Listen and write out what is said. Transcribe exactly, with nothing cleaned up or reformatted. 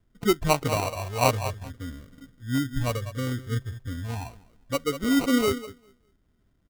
could talk about a lot of different things. You had a very interesting knowledge. But the reason that